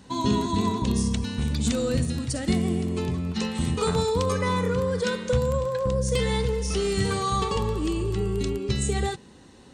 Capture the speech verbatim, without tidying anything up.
Yo escucharé como un arrullo tu silencio y se hará